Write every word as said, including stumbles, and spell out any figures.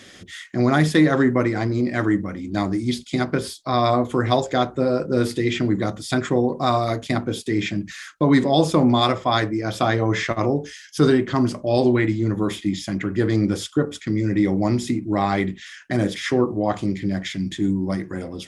And when I say everybody, I mean everybody. Now, the East Campus uh, for Health got the, the station. We've got the Central uh, Campus station, but we've also modified the S I O shuttle so that it comes all the way to University Center, giving the Scripps community a one-seat ride and a short walking connection to light rail as